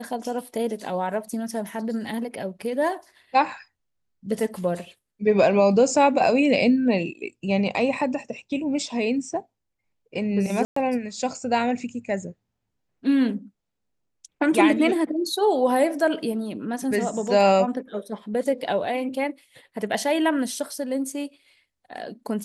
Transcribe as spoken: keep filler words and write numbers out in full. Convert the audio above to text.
دخل طرف تالت او عرفتي مثلا حد من اهلك او كده صح. بتكبر. بيبقى الموضوع صعب قوي، لان ال- يعني اي حد هتحكي له مش هينسى ان بالظبط. مثلا الشخص ده عمل فيكي كذا. امم فانتوا الاتنين يعني هتنسوا، وهيفضل يعني مثلا سواء باباك او بالظبط. مامتك او صاحبتك او ايا كان، هتبقى شايله من الشخص اللي انت كنت